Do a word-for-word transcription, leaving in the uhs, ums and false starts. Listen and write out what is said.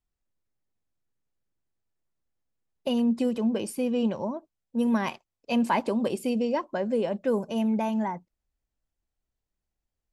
Em chưa chuẩn bị xê vê nữa, nhưng mà em phải chuẩn bị xê vê gấp bởi vì ở trường em đang là